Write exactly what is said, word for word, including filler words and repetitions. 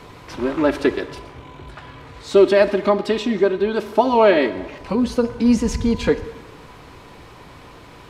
lift ticket. So to enter the competition, you got to do the following. Post an easy ski trick